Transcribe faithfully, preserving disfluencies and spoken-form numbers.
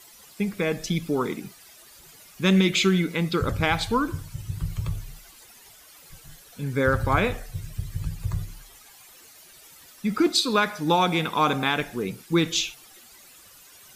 ThinkPad T four eighty. Then make sure you enter a password and verify it. You could select Login Automatically, which